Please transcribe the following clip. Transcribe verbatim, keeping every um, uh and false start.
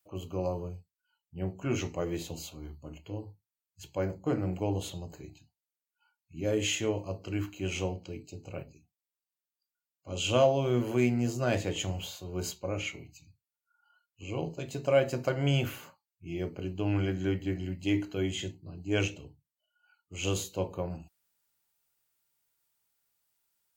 с головы, неуклюже повесил свое пальто и спокойным голосом ответил: «Я ищу отрывки желтой тетради». «Пожалуй, вы не знаете, о чем вы спрашиваете. Желтая тетрадь — это миф. Ее придумали люди людей, кто ищет надежду в жестоком